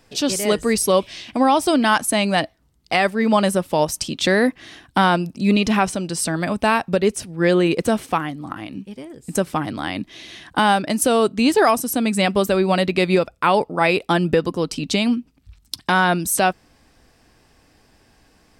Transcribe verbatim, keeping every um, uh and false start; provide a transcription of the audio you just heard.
It's just it slippery is. slope. And we're also not saying that everyone is a false teacher. Um, you need to have some discernment with that, but it's really, it's a fine line. It is. It's a fine line. Um, and so these are also some examples that we wanted to give you of outright unbiblical teaching um, stuff.